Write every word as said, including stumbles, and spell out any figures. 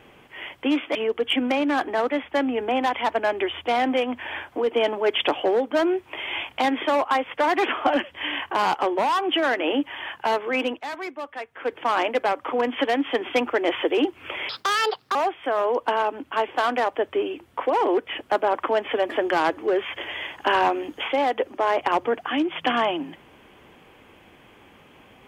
These things, but you may not notice them. You may not have an understanding within which to hold them. And so I started on uh, a long journey of reading every book I could find about coincidence and synchronicity. And also, um, I found out that the quote about coincidence and God was um, said by Albert Einstein.